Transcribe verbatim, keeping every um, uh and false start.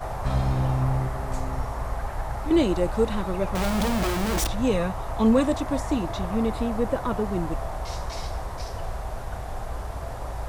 UNEDA could have a referendum by next year on whether to proceed to unity with the other windward.